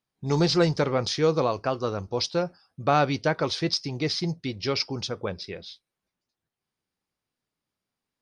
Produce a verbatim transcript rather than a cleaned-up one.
Només la intervenció de l'alcalde d'Amposta va evitar que els fets tinguessin pitjors conseqüències.